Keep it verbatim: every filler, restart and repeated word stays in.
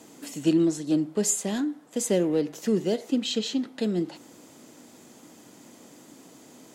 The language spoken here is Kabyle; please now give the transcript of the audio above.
Deg ilmeẓyen n wassa, taserwalt tudert timcacin qqiment.